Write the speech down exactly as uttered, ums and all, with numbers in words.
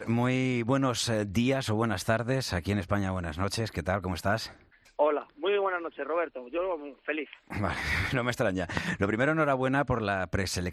Muy buenos días o buenas tardes. Aquí en España, buenas noches. ¿Qué tal? ¿Cómo estás? Hola, muy buenas noches, Roberto. Yo feliz. Vale, no me extraña. Lo primero, enhorabuena por la preselección